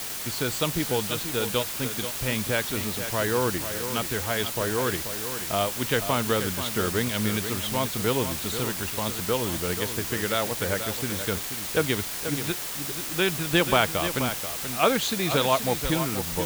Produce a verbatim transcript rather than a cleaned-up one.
He says some people just uh, don't think that paying taxes is a priority, not their highest priority, uh, which I find rather disturbing. I mean, it's a responsibility, it's a civic responsibility, but I guess they figured out what the heck, the city's going to, they'll give it, they'll back off. And other cities are a lot more punitive